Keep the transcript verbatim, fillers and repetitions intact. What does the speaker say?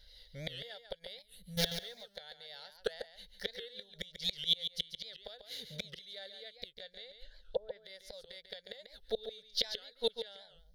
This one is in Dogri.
मैं अपने नवे मकाने आस्ते घरेलू बिजली चीजें पर बिजली वाली टिकने और दे सौदे करने पूरी चाली खुशा।